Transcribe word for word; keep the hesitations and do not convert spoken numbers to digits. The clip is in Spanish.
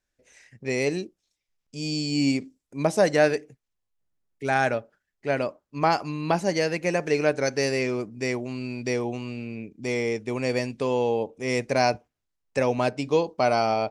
de él. Y más allá de, claro, claro, má- más allá de que la película trate de, de un, de un, de, de un evento eh, tra- traumático para